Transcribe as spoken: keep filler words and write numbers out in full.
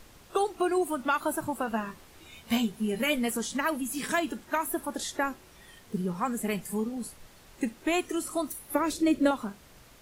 kumpen auf und machen sich auf den Weg. Beide rennen so schnell wie sie können durch die Gassen der Stadt. Der Johannes rennt voraus. Der Petrus kommt fast nicht nach.